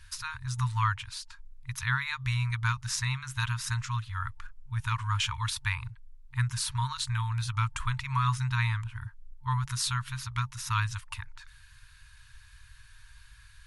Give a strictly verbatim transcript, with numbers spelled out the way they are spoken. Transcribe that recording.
is the largest, its area being about the same as that of Central Europe, without Russia or Spain, and the smallest known is about twenty miles in diameter, or with a surface about the size of Kent.